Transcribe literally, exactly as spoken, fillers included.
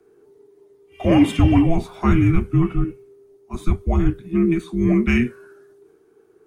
Constable was highly reputed as a poet in his own day.